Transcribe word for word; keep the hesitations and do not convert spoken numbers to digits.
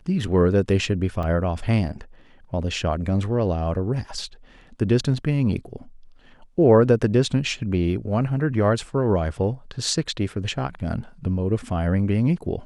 These were that they should be fired offhand, while the shotguns were allowed a rest, the distance being equal, or that the distance should be one hundred yards for a rifle to sixty for the shotgun, the mode of firing being equal.